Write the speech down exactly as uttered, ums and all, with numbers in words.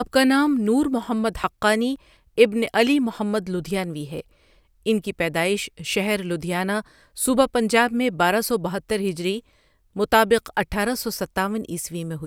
آپ کا نام نور محمد حقانی ابن علی محمد لدھیانوی ہے ان کی پیدائش شہر لدھیانہ صوبہ پنجاب میں بارہ سو بہتر ہجری مطابق اٹھارہ سو ستاون عیسوی میں ہوئی۔